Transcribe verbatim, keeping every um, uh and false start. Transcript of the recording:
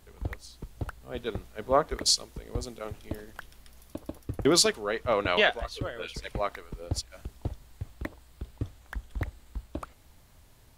with this. No, I didn't. I blocked it with something. It wasn't down here. It was like right. Oh no! Yeah, I, blocked I swear it with this. It was right. I blocked it with this. Yeah.